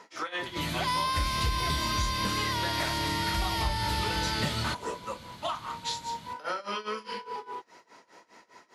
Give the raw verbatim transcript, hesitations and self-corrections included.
Ready and out of the box. Um.